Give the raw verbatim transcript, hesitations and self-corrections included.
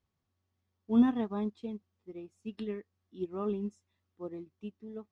Una revancha entre Ziggler y Rollins por el título